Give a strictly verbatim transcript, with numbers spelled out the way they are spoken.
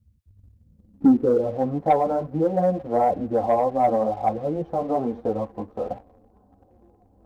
دیگران می توانند بیایند و ایده ها و راه حل هایشان را به اشتراک بگذارند.